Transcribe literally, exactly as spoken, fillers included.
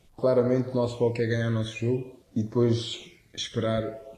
Claramente o nosso foco é ganhar o nosso jogo e depois esperar